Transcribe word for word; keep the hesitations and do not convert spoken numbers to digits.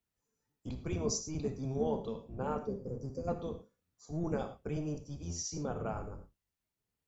Il primo stile di nuoto nato e praticato fu una primitivissima rana.